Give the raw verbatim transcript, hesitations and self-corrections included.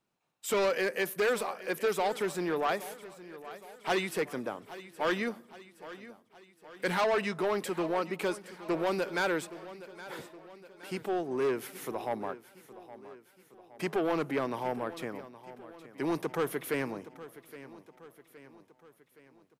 So if there's if there's altars in your life, how do you take them down? Are you? And how are you going to the one? Because the one that matters, people live for the Hallmark. People want to be on the Hallmark channel. They want the perfect family.